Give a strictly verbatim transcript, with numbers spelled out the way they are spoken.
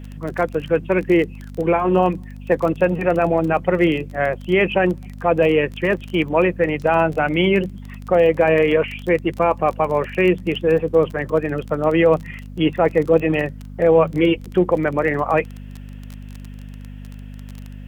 u Katoličkoj crkvi uglavnom se koncentriramo na prvi siječanj kada je svjetski molitveni dan za mir kojega je još sveti Papa Pavao šesti šezdeset osme godine ustanovio i svake godine evo mi tu komemoriramo.